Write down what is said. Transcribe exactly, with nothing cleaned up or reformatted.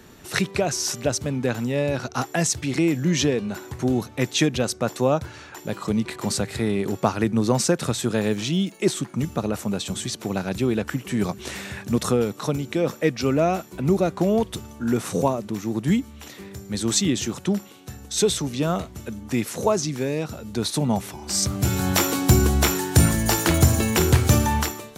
Fricasse de la semaine dernière a inspiré l'Ugène pour Etieu Jazz Patois, la chronique consacrée au parler de nos ancêtres sur R F J et soutenue par la Fondation Suisse pour la radio et la culture. Notre chroniqueur Ed Jola nous raconte le froid d'aujourd'hui, mais aussi et surtout se souvient des froids hivers de son enfance.